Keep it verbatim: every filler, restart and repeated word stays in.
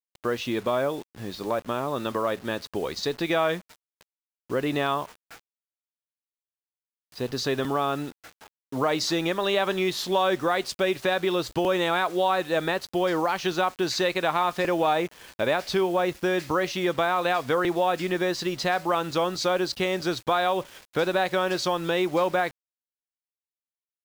Brescia Bale, who's the late male, and number eight, Matt's Boy. Set to go. Ready now. Set to see them run. Racing, Emily Avenue slow, great speed, Fabulous Boy. Now out wide, uh, Matt's Boy rushes up to second, a half head away. About two away, third, Brescia Bale. Out very wide, University Tab runs on. So does Kansas Bale. Further back, Onus on Me. Well back.